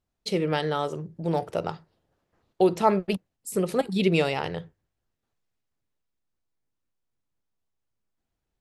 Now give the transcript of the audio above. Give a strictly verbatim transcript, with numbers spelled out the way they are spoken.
çevirmen lazım bu noktada. O tam bir sınıfına girmiyor yani.